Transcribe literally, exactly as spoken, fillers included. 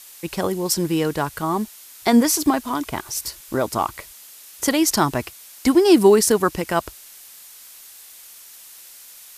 kelly wilson v o dot com, and this is my podcast, Real Talk. Today's topic, doing a voiceover pickup.